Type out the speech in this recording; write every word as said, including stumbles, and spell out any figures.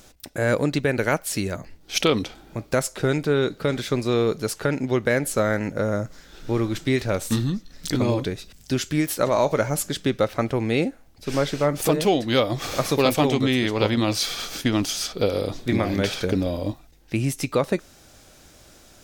Äh, und die Band Razzia. Stimmt. Und das könnte, könnte schon so, das könnten wohl Bands sein, äh, wo du gespielt hast. Mhm, genau. Vermute ich. Du spielst aber auch oder hast gespielt bei Phantome zum Beispiel beim Projekt? Phantom, ja. Ach so, oder Phantome, Phantome oder wie man es wie man's, äh, wie man meint. möchte. Genau. Wie hieß die Gothic?